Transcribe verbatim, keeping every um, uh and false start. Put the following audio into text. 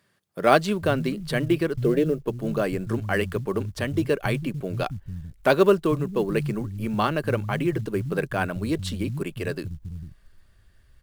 ராஜீவ் காந்தி சண்டிகர் தொழில்நுட்ப பூங்கா என்றும் அழைக்கப்படும் சண்டிகர் ஐடி பூங்கா, தகவல் தொழில்நுட்ப உலகினுள் இம்மாநகரம் அடியெடுத்து வைப்பதற்கான முயற்சியை குறிக்கிறது.